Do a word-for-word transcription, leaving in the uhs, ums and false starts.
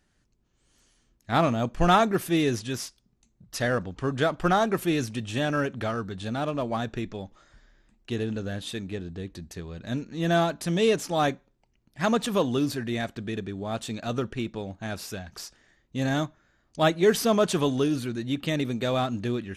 I don't know. Pornography is just terrible. Por- pornography is degenerate garbage, and I don't know why people get into that shit and get addicted to it. And, you know, to me it's like, how much of a loser do you have to be to be watching other people have sex? You know? Like, you're so much of a loser that you can't even go out and do it yourself.